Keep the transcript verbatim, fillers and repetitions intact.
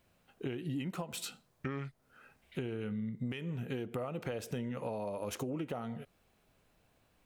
øh, i indkomst. Mm. Øh, men øh, børnepasning og, og skolegang